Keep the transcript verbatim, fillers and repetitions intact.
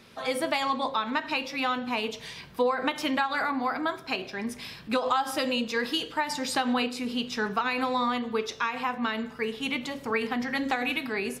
is available on my Patreon page for my ten dollars or more a month patrons. You'll also need your heat press or some way to heat your vinyl on, which I have mine preheated to three hundred thirty degrees.